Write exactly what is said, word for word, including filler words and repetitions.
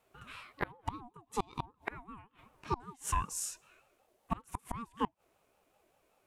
Pieces. That's the first one.